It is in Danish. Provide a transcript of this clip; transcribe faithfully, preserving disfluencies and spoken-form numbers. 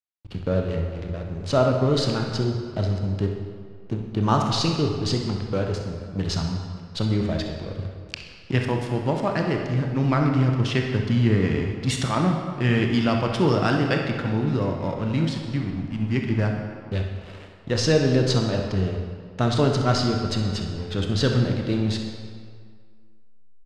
kan gøre det i verden. Så er der gået så lang tid, altså sådan, det, det, det er meget forsinket, hvis ikke man kan gøre det sådan med det samme, som vi jo faktisk kan gøre det. Ja, for, for hvorfor er det, at de her, nogle mange af de her projekter, de, de strander øh, i laboratoriet og aldrig rigtig kommer ud og, og, og lever sit liv i, i den virkelige verden? Ja, jeg ser det lidt som, at øh, der er en stor interesse i at få tingene til. Så hvis man ser på den akademiske